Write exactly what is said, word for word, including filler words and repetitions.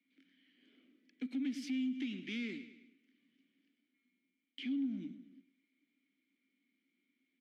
eu comecei a entender que eu não,